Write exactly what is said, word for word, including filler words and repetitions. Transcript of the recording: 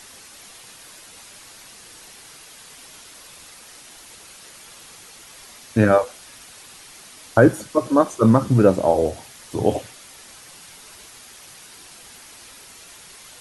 Ja, falls du was machst, dann machen wir das auch. So.